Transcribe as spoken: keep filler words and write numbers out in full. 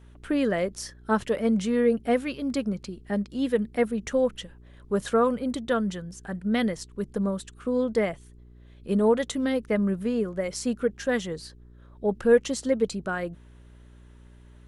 Prelates, after enduring every indignity and even every torture, were thrown into dungeons and menaced with the most cruel death, in order to make them reveal their secret treasures, or purchase liberty by